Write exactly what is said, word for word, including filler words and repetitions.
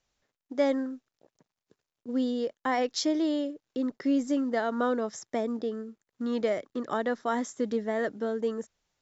then we are actually increasing the amount of spending needed in order for us to develop buildings